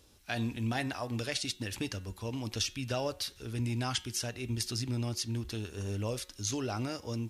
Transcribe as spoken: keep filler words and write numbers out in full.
einen in meinen Augen berechtigten Elfmeter bekommen und das Spiel dauert, wenn die Nachspielzeit eben bis zur siebenundneunzigsten Minute äh, läuft, so lange und